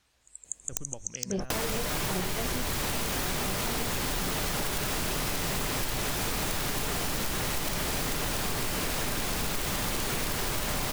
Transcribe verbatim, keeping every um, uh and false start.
แต่คุณบอกผมเองนะครับ